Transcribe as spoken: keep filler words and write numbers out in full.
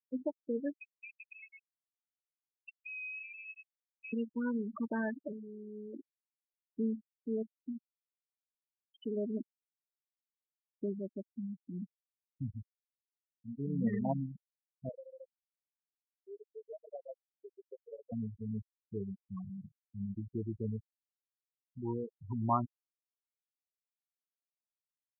Çok sevdim. Neden bu kadar cinsiyetli kişileri gözetebilirsiniz? Bilmiyorum. Bu